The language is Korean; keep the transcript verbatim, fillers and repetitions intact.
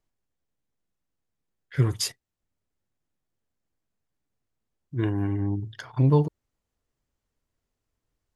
그렇지. 음, 한복